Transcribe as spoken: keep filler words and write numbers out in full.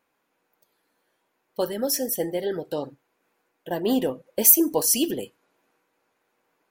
podemos encender el motor. ¡ Ramiro, es imposible!